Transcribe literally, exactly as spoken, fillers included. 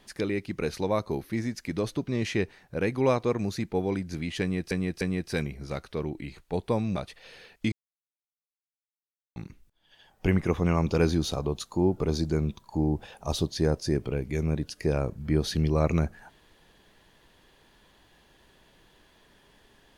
lieky pre Slovákov fyzicky dostupnejšie, regulátor musí povoliť zvýšenie cenie cenie ceny, za ktorú ich potom mať. Ich... Pri mikrofóne mám Tereziu Sadocku, prezidentku Asociácie pre generické a biosimilárne